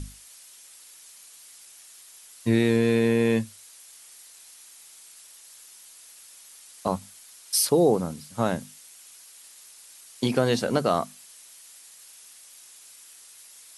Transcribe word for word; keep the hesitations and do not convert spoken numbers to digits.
へえ。あ、そうなんです。はい。いい感じでした。なんか、